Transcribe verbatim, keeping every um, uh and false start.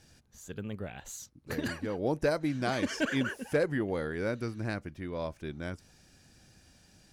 sit in the grass. There you go. Won't that be nice? In February. That doesn't happen too often. That's